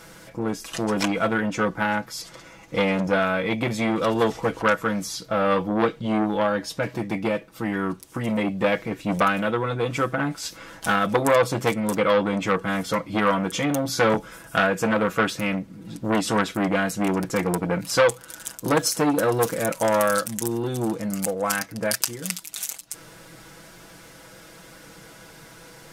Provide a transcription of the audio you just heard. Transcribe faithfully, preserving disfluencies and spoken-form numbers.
list for the other intro packs, and uh, it gives you a little quick reference of what you are expected to get for your pre-made deck if you buy another one of the intro packs. Uh, but we're also taking a look at all the intro packs here on the channel, so uh, it's another first-hand resource for you guys to be able to take a look at them. So let's take a look at our blue and black deck here.